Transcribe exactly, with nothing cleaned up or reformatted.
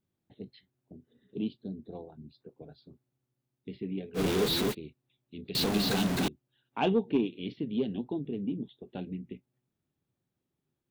fecha, cuando Cristo entró a nuestro corazón. Ese día glorioso que empezó un cambio. Algo que ese día no comprendimos totalmente.